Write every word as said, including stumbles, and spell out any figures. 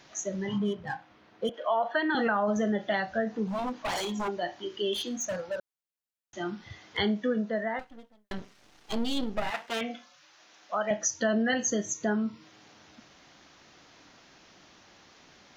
X M L data. It often allows an attacker to view files on the application server system and to interact with any backend or external system